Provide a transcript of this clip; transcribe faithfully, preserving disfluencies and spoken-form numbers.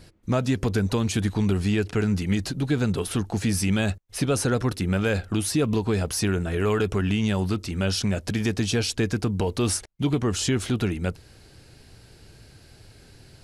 Madje po tenton që t'i kundërvihet perëndimit duke vendosur kufizime. Sipas raportimeve, Rusia bllokoi hapësirën ajrore për linja udhëtimesh nga tridhjetë e gjashtë shtete të botës, duke përfshirë flutërimet.